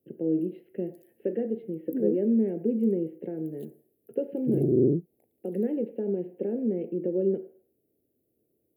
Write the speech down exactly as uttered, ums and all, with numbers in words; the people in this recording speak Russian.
Антропологическое. Загадочное и сокровенное, обыденное и странное. Кто со мной? Погнали в самое странное и довольно